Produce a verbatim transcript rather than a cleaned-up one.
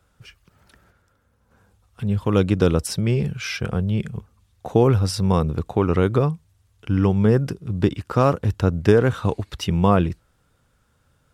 אני יכול להגיד על עצמי שאני כל הזמן וכל רגע לומד בעיקר את הדרך האופטימלית